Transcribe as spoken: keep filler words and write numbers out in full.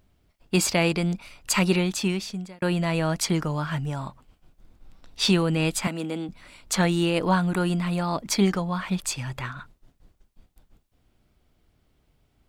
이스라엘은 자기를 지으신 자로 인하여 즐거워하며 시온의 자민은 저희의 왕으로 인하여 즐거워할지어다.